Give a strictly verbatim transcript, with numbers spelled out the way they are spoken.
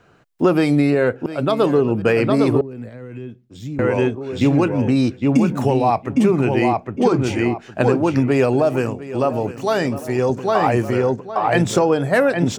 living near living another near, little baby another who inherited zero. Inherited, you wouldn't be you wouldn't equal be opportunity, equal opportunity, would you? And would it wouldn't you? Be a level level playing field, playing field. And so inheritance